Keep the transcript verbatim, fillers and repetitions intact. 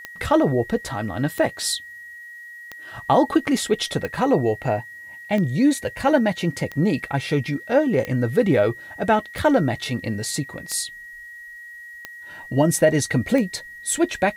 Color Warper timeline effects. I'll quickly switch to the Color Warper and use the color matching technique I showed you earlier in the video about color matching in the sequence. Once that is complete, switch back